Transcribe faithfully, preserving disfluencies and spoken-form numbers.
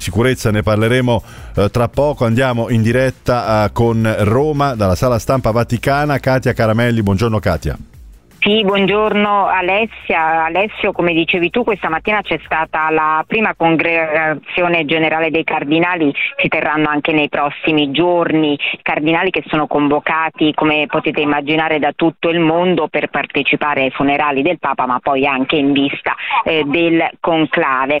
sicurezza ne parleremo eh, tra poco. Andiamo in diretta eh, con Roma dalla sala stampa vaticana. Katia Caramelli, buongiorno Katia. Sì, buongiorno Alessia. Alessio, come dicevi tu, questa mattina c'è stata la prima congregazione generale dei cardinali, si terranno anche nei prossimi giorni, cardinali che sono convocati, come potete immaginare, da tutto il mondo per partecipare ai funerali del Papa, ma poi anche in vista eh, del conclave.